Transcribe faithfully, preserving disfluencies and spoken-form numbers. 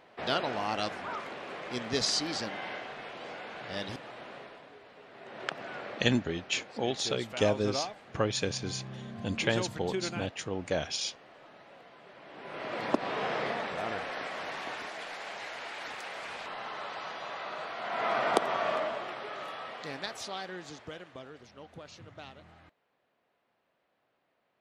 done a lot of in this season. And Enbridge also gathers, processes and transports natural gas. And that slider is his bread and butter. There's no question about it.